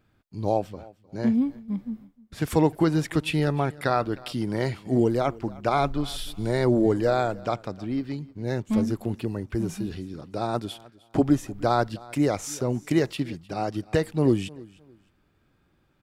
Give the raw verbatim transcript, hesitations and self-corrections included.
nova, né? Uhum, uhum. Você falou coisas que eu tinha marcado aqui, né? O olhar por dados, né? O olhar data-driven, né? Fazer com que uma empresa seja regida a dados, publicidade, criação, criatividade, tecnologia.